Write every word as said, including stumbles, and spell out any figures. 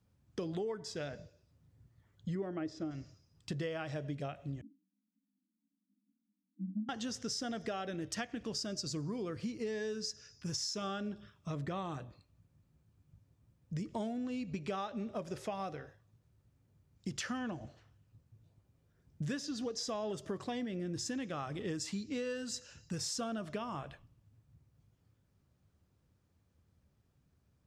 The Lord said, "You are my son. Today I have begotten you." Not just the Son of God in a technical sense as a ruler, he is the Son of God, the only begotten of the Father, eternal. This is what Saul is proclaiming in the synagogue, is he is the Son of God.